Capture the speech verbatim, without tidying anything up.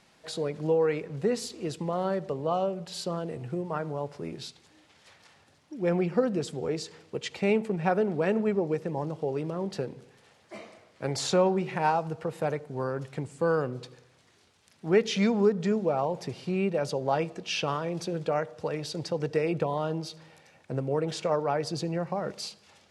excellent glory, "This is my beloved Son in whom I'm well pleased." When we heard this voice, which came from heaven when we were with him on the holy mountain. And so we have the prophetic word confirmed, which you would do well to heed as a light that shines in a dark place until the day dawns and the morning star rises in your hearts.